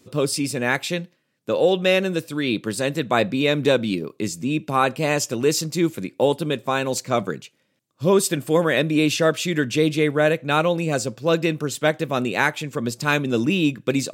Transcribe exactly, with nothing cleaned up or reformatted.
postseason action? The Old Man and the Three, presented by B M W, is the podcast to listen to for the ultimate finals coverage. Host and former N B A sharpshooter J J Redick not only has a plugged-in perspective on the action from his time in the league, but he's